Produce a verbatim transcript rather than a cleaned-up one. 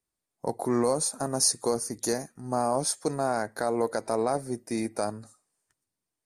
Ο κουλός ανασηκώθηκε, μα ώσπου να καλοκαταλάβει τι ήταν